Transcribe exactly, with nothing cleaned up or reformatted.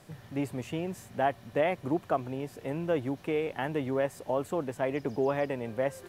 these machines that their group companies in the U K and the U S also decided to go ahead and invest